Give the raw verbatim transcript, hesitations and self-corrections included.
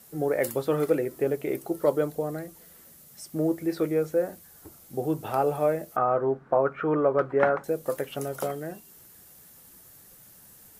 মোৰ এক বছৰ হৈ গ'ল এতিয়ালৈকে একো প্ৰব্লেম পোৱা নাই স্মুথলি চলি আছে বহুত ভাল হয় আৰু পাউচৰ লগত দিয়া আছে প্ৰটেকচনৰ কাৰণে